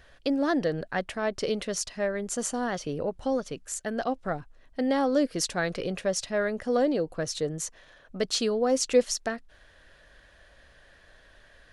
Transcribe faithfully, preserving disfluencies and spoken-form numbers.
In London, I tried to interest her in society or politics and the opera, and now Luke is trying to interest her in colonial questions, but she always drifts back